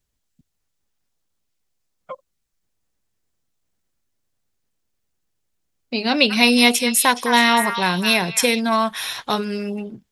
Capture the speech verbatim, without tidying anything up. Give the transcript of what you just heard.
Mình á, mình hay nghe trên SoundCloud hoặc là nghe ở trên ờ, ừm,